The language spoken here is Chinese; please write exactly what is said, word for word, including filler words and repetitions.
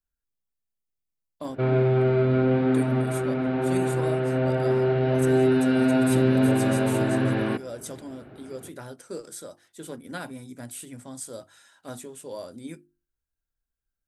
嗯，对的，没错。所以说，呃，我在这个地方就建议其实说出了一个交通的一个最大的特色，就说你那边一般出行方式，啊、就是说你